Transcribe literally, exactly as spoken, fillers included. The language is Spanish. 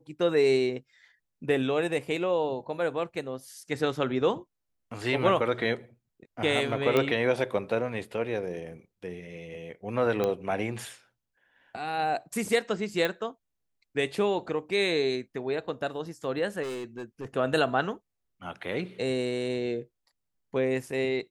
poquito de del lore de Halo Combat Evolved que nos que se nos olvidó. Sí, o me bueno, acuerdo que, que ajá, me acuerdo me... que me ibas a contar una historia de, de uno de los Marines. Ah, sí, cierto, sí, cierto. De hecho, creo que te voy a contar dos historias eh, de, de que van de la mano. Ok. Eh, pues eh,